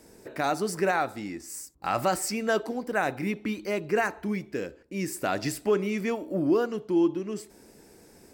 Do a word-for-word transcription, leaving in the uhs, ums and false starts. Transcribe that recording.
Casos graves. A vacina contra a gripe é gratuita e está disponível o ano todo nos